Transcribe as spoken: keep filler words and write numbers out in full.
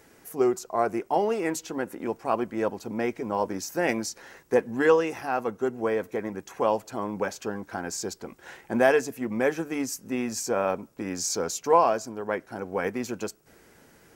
Flutes are the only instrument that you'll probably be able to make in all these things that really have a good way of getting the twelve-tone Western kind of system. And that is if you measure these, these, uh, these uh, straws in the right kind of way. These are just